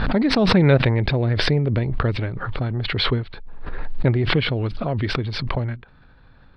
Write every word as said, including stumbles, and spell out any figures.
"I guess I'll say nothing until I have seen the bank president," replied Mister Swift, and the official was obviously disappointed.